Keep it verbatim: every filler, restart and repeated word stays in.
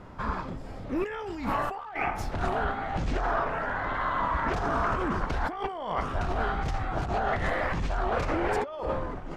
Now we fight! Come on! Let's go!